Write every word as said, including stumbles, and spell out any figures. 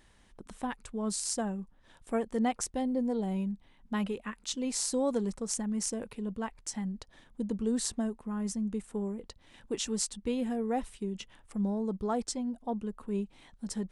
But the fact was so, for at the next bend in the lane, Maggie actually saw the little semicircular black tent with the blue smoke rising before it, which was to be her refuge from all the blighting obloquy that had